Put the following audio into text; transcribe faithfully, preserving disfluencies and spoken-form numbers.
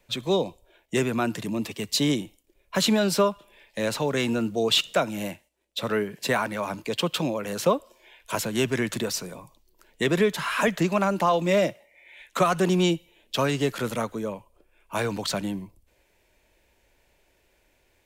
가지고 예배만 드리면 되겠지 하시면서 서울에 있는 모 식당에 저를 제 아내와 함께 초청을 해서 가서 예배를 드렸어요. 예배를 잘 드리고 난 다음에 그 아드님이 저에게 그러더라고요. 아유 목사님,